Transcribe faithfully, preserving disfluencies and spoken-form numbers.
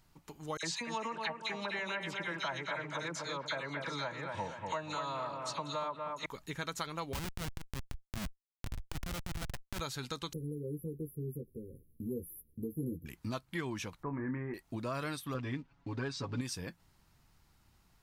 Voicing वरून acting मध्ये येणं डिफिकल्ट आहे कारण बरेच पॅरामीटर्स आहेत. पण समजा एखादा चांगला वॉइस असेल तर तो चांगला वॉइस आर्टिस्ट होऊ शकतो. येस, डेफिनेटली नक्की होऊ शकतो. मी मी उदाहरण तुला देईन. उदय सबनीस आहे,